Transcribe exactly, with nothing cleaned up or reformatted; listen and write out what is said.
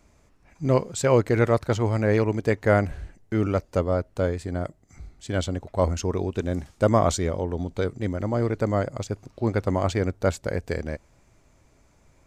No se oikeuden ratkaisuhan ei ollut mitenkään yllättävä, että ei siinä sinänsä niin kuin kauhean suuri uutinen tämä asia ollut, mutta nimenomaan juuri tämä asia, kuinka tämä asia nyt tästä etenee.